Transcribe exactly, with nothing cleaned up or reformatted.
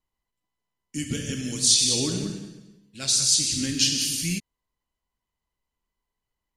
Über Emotionen lassen sich Menschen viel